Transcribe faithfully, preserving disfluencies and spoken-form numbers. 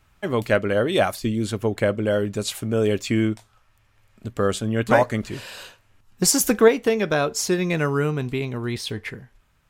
vocabulary, you have to use a vocabulary that's familiar to the person you're talking right. to. This is the great thing about sitting in a room and being a researcher.